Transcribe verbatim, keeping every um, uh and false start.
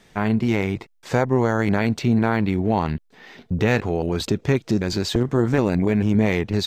ninety-eight, February nineteen ninety-one, Deadpool was depicted as a supervillain when he made his